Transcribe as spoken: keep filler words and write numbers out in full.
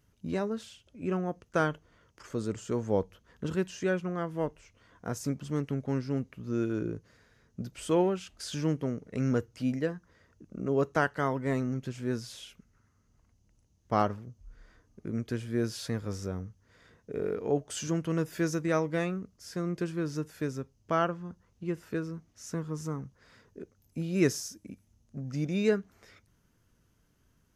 E elas irão optar por fazer o seu voto. Nas redes sociais não há votos. Há simplesmente um conjunto de, de pessoas que se juntam em matilha no ataque a alguém, muitas vezes parvo, muitas vezes sem razão, ou que se juntam na defesa de alguém, sendo muitas vezes a defesa parva e a defesa sem razão. E esse, diria